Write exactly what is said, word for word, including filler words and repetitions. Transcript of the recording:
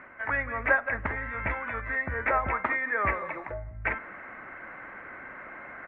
Swing and let me see you do your thing, is that what you do?